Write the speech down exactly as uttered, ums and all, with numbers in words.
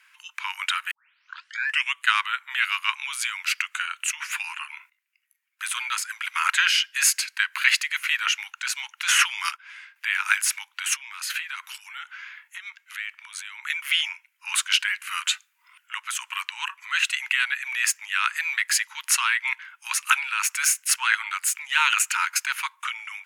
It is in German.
Oper unterwegs, die Rückgabe mehrerer Museumsstücke zu fordern. Besonders emblematisch ist der prächtige Federschmuck des Moctezuma, der als Moctezumas Federkrone im Weltmuseum in Wien ausgestellt wird. López Obrador möchte ihn gerne im nächsten Jahr in Mexiko zeigen, aus Anlass des zweihundertsten Jahrestags der Verkündung